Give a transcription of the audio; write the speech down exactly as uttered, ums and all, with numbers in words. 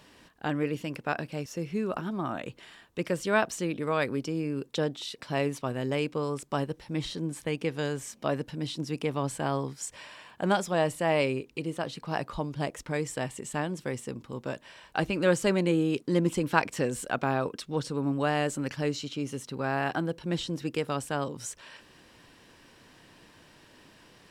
and really think about, okay, so who am I? Because you're absolutely right. We do judge clothes by their labels, by the permissions they give us, by the permissions we give ourselves. And that's why I say it is actually quite a complex process. It sounds very simple, but I think there are so many limiting factors about what a woman wears and the clothes she chooses to wear and the permissions we give ourselves.